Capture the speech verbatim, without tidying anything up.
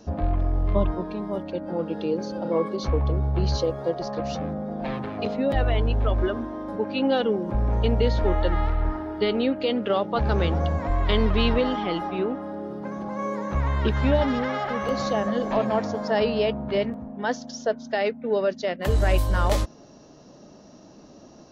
For booking or get more details about this hotel, please check the description. If you have any problem booking a room in this hotel, then you can drop a comment and we will help you. If you are new to this channel or not subscribed yet, then must subscribe to our channel right now.